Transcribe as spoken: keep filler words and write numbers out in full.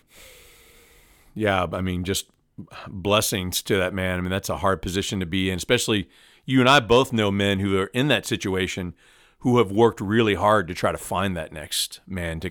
yeah, I mean, just blessings to that man. I mean, that's a hard position to be in, especially you and I both know men who are in that situation who have worked really hard to try to find that next man to